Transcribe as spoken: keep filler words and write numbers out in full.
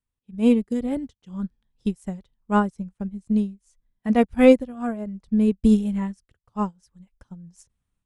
"You made a good end, John," he said, rising from his knees, "and I pray that our end may be in as good cause when it comes."